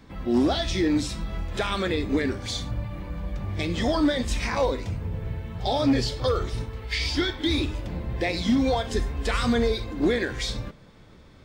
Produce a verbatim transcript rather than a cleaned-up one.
Legends dominate winners. And your mentality on this earth should be that you want to dominate winners.